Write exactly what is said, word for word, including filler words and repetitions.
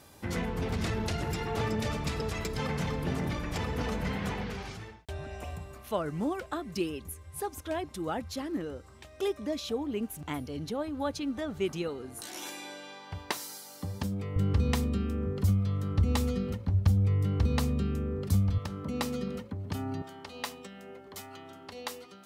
For more updates, subscribe to our channel, click the show links and enjoy watching the videos.